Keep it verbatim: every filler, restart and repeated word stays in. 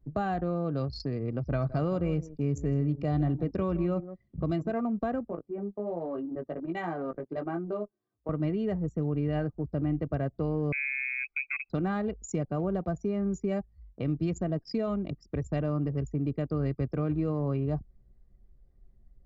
paro, los, eh, los trabajadores que se dedican al petróleo comenzaron un paro por tiempo indeterminado, reclamando por medidas de seguridad justamente para todo el personal. Se acabó la paciencia, empieza la acción, expresaron desde el Sindicato de Petróleo y Gas